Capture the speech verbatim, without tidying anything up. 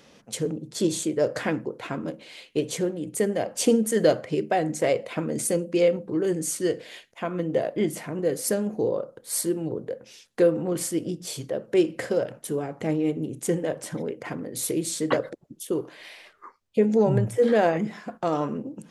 求你继续的看顾他们，也求你真的亲自的陪伴在他们身边，不论是他们的日常的生活，师母的跟牧师一起的备课，主啊，但愿你真的成为他们随时的帮助。天父，我们真的嗯